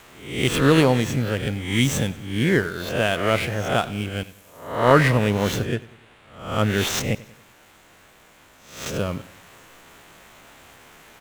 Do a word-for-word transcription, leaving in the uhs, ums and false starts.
It's really only seems like in recent years that Russia has gotten even marginally more sophisticated understanding. Um,